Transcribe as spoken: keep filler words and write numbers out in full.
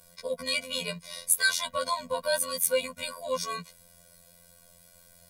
окна и двери. Старший по дому показывает свою прихожую.